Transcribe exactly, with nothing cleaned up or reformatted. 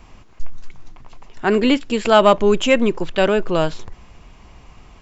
английские слова по учебнику второй класс